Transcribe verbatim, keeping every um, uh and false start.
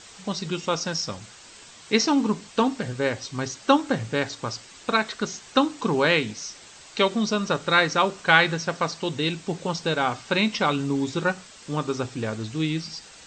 conseguiu sua ascensão. Esse é um grupo tão perverso, mas tão perverso, com as práticas tão cruéis, que alguns anos atrás a Al-Qaeda se afastou dele por considerar a Frente al-Nusra, uma das afiliadas do ISIS,